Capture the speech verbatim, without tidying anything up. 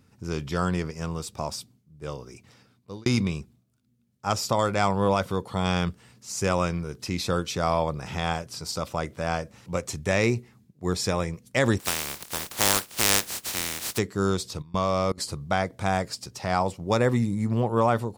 is a journey of endless possibility. Believe me, I started out in Real Life, Real Crime selling the T-shirts, y'all, and the hats and stuff like that. But today, we're selling everything from car kits to stickers to mugs to backpacks to towels, whatever you, you want Real Life, Real